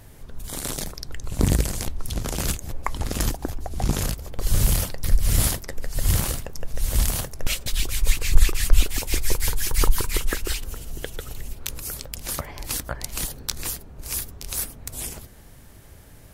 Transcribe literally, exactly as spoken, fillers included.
Chris, Chris.